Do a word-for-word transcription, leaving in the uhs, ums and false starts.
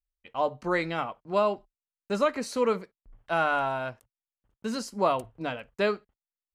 I'll bring up. Well, there's like a sort of, uh, there's this, well, no, no, there,